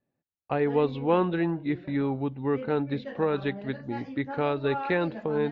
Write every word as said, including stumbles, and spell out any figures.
I was wondering if you would work on this project with me, because I can't find